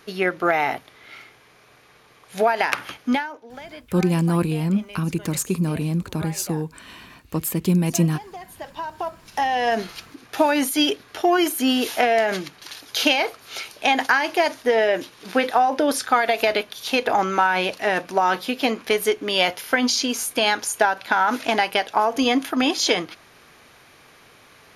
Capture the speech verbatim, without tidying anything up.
your bread. Podľa noriem, auditorských noriem, ktoré sú v podstate medzi na... Poesy, poesy um, kit, and I got the, with all those cards, I got a kit on my uh, blog. You can visit me at frenchy stamps dot com, and I got all the information.